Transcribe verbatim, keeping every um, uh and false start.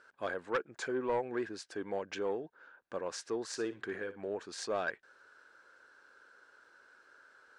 I have written two long letters to my Jill, but I still seem to have more to say.